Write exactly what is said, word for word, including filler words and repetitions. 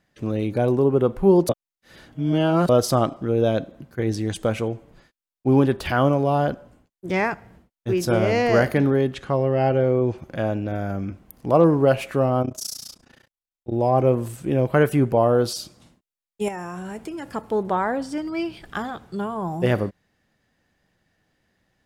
You got a little bit of pool time. Yeah, that's not really that crazy or special. We went to town a lot. Yeah, it's we did. Uh, Breckenridge, Colorado, and um, a lot of restaurants, a lot of, you know, quite a few bars. Yeah, I think a couple bars, didn't we? I don't know. They have a